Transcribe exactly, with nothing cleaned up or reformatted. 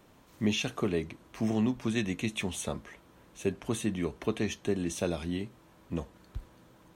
Mes chers collègues, pouvons-nous poser des questions simples ? Cette procédure protège-t-elle les salariés ? Non.